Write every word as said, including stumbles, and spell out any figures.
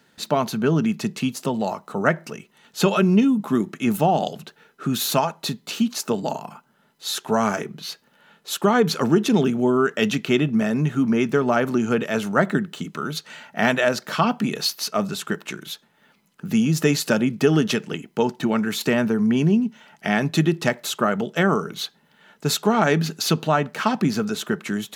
responsibility to teach the law correctly. So a new group evolved who sought to teach the law, scribes. Scribes originally were educated men who made their livelihood as record keepers and as copyists of the scriptures. These they studied diligently, both to understand their meaning and to detect scribal errors. The scribes supplied copies of the scriptures